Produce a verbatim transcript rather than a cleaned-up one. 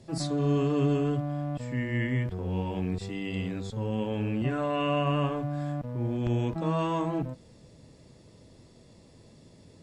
此须同心颂扬如刚。